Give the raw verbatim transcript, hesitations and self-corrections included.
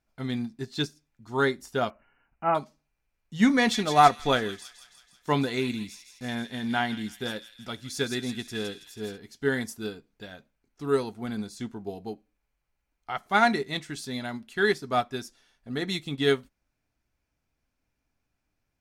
I mean, it's just great stuff. Um, you mentioned a lot of players from the eighties and, and nineties that, like you said, they didn't get to, to experience the that thrill of winning the Super Bowl. But I find it interesting, and I'm curious about this, and maybe you can give